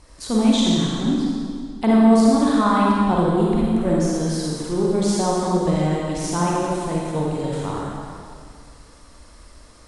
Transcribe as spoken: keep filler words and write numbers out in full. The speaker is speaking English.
Summation happened, and it was not Hyde but a weeping princess who threw herself on the bed beside the faithful Gilifard.